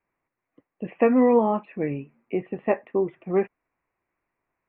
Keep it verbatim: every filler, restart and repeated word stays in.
The femoral artery is susceptible to peripheral